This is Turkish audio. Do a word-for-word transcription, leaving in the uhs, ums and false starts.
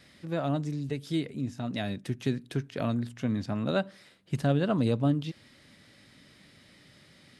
ve ana dildeki insan, yani Türkçe Türkçe ana dil Türkçe olan insanlara hitap eder ama yabancı